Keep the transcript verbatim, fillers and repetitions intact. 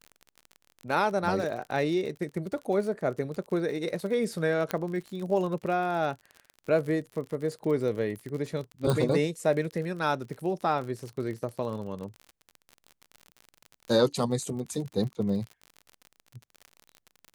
Nada, Mas nada. Aí tem, tem muita coisa, cara. Tem muita coisa. E É só que é isso, né? Eu acabo meio que enrolando pra, pra ver, pra, pra ver as coisas, velho. Fico deixando aham. pendente, sabe? E não termino nada. Tem que voltar a ver essas coisas que você tá falando, mano. É, ultimamente estou muito sem tempo também.